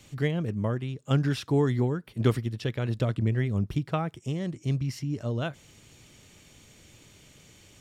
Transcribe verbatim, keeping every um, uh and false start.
Instagram at Marty underscore York. And don't forget to check out his documentary on Peacock and N B C L X.